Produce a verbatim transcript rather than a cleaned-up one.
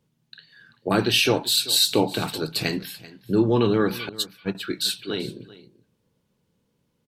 Why the shots stopped after the tenth, no one on earth had tried to explain.